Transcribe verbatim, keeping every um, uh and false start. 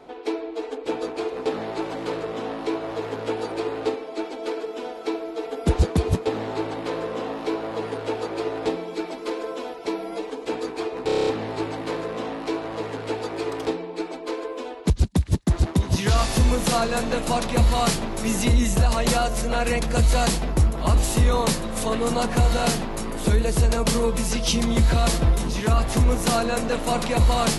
Halen de fark yapar, bizi izle, hayatına renk katar. Aksiyon sonuna kadar, söylesene bro bizi kim yıkar? İcraatımız halen de fark yapar,